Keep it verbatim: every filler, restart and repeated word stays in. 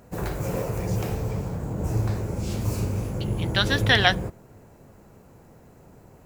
Entonces te la